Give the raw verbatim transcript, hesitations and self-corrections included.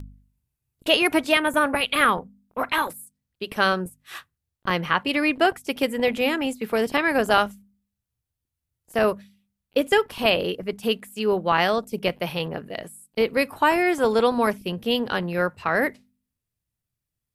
"Get your pajamas on right now, or else," becomes, "I'm happy to read books to kids in their jammies before the timer goes off." So it's okay if it takes you a while to get the hang of this. It requires a little more thinking on your part.